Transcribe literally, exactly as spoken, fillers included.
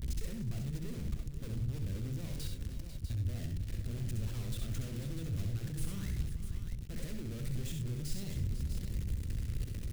everybody in the room, but it would be a better result. And then, going through the house, I tried every little button I could find. But everywhere conditions were the same.